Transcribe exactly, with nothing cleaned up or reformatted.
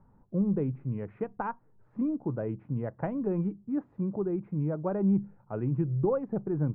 um da etnia Xetá, cinco da etnia Caingangue e cinco da etnia Guarani, além de dois representantes